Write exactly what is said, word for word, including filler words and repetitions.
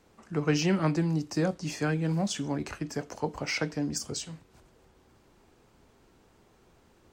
Le régime indemnitaire diffère également suivant les critères propres à chaque administration.